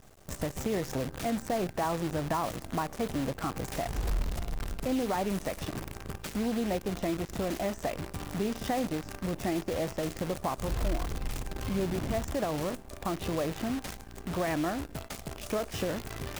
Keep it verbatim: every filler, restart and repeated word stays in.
test seriously and save thousands of dollars by taking the COMPASS test. In the writing section, you will be making changes to an essay. These changes will change the essay to the proper form. You'll be tested over punctuation, grammar, structure,